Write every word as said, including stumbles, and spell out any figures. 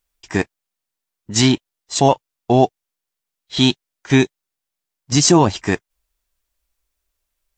く。じ、しょ、を、ひ、く。辞書を引く。